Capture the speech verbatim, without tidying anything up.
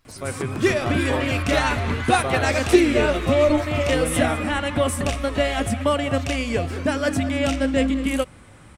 비우니까 밖에 나가 뛰어 모르니 일상하는 것은 없는데 아직 머리는 미어 달라진 게 없는데 긴 길어